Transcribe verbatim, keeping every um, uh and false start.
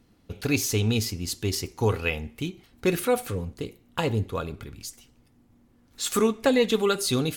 tre sei mesi di spese correnti per far fronte a eventuali imprevisti. Sfrutta le agevolazioni